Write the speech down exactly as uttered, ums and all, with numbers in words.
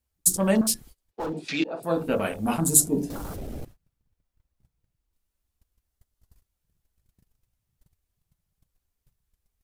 Instrument und viel Erfolg dabei. Machen Sie es gut.